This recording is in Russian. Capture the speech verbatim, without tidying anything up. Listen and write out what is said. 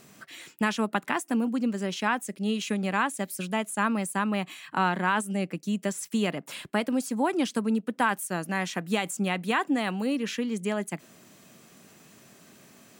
нашего подкаста мы будем возвращаться к ней еще не раз и обсуждать самые-самые а, разные какие-то сферы. Поэтому сегодня, чтобы не пытаться, знаешь, объять необъятное, мы решили сделать